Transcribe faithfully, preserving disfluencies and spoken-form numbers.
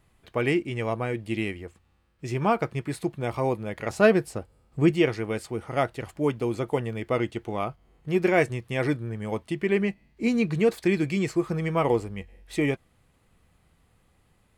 полей и не ломают деревьев. Зима, как неприступная холодная красавица, выдерживает свой характер вплоть до узаконенной поры тепла, не дразнит неожиданными оттепелями и не гнет в три дуги неслыханными морозами. Все идет